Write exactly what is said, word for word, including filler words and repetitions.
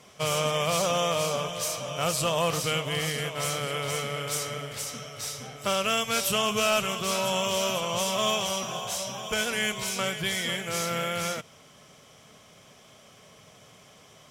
نزار ببینه حرم تو بردار بریم مدینه.